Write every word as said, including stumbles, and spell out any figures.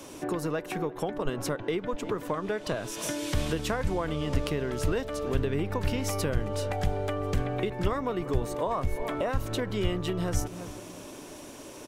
Vehicle's electrical components are able to perform their tasks. The charge warning indicator is lit when the vehicle key is turned. It normally goes off after the engine has